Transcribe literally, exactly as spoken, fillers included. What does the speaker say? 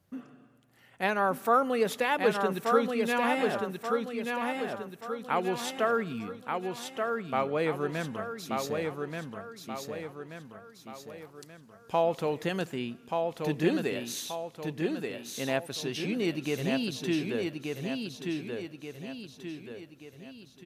and are firmly established in the truth you now have. In the truth you now have. I will stir you. I will stir you by way of remembrance. By way of remembrance. By way of remembrance. Paul told Timothy. Paul told to do this. To do this in Ephesus, you need to give heed to the. You need to give heed to the.